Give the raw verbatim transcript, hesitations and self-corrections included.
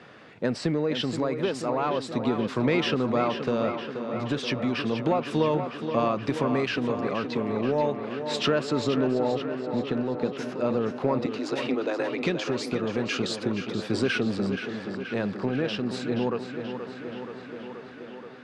And simulations like this allow us to give information about uh, the distribution of blood flow, uh, deformation of the arterial wall, stresses on the wall. We can look at other quantities of hemodynamic interest that are of interest to, to physicians and, and clinicians in order